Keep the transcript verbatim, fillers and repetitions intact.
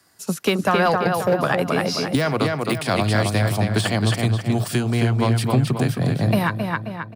Dat het kind daar wel op voorbereid is. Ja, maar, dat, ja, maar dat, ik zou dan juist denken van bescherm dat kind nog veel meer, want je komt op tv. En, ja, ja, ja.